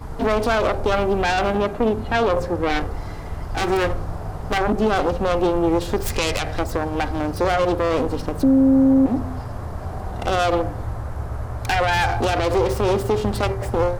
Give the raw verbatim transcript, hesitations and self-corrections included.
Ich weiß auch gerne die Meinung der Polizei dazu sagt. Also, warum die halt nicht mehr gegen diese Schutzgelderpressung machen und so, aber die behalten sich dazu. Hm? Ähm, aber ja, bei so essayistischen Texten